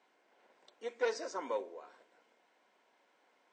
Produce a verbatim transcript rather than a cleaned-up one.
ये कैसे संभव हुआ है?